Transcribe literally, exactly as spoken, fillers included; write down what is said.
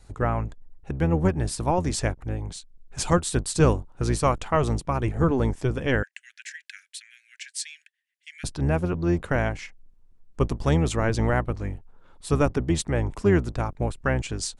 the ground, had been a witness of all these happenings. His heart stood still as he saw Tarzan's body hurtling through the air toward the treetops among which it seemed he must inevitably crash. But the plane was rising rapidly, so that the beast-man cleared the topmost branches